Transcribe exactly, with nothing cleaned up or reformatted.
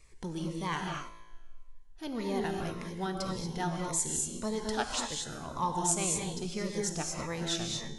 believe that. Henrietta might be wanting in delicacy, but it touched the girl all the same to hear this declaration.